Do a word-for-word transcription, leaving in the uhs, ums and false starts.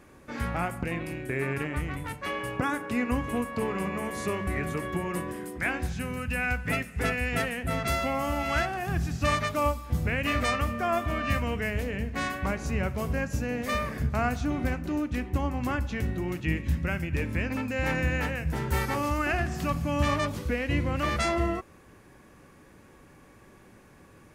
aprenderei, pra que no futuro, num sorriso puro, me ajude a viver. Com esse socorro, perigo eu não corro de morrer. Mas se acontecer, a juventude toma uma atitude pra me defender. Com esse socorro, perigo eu não corro.